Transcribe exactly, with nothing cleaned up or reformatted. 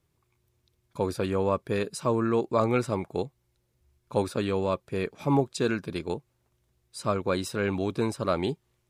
거기서 여호와 앞에 사울로 왕을 삼고 거기서 여호와 앞에 화목제를 드리고 사울과 이스라엘 모든 사람이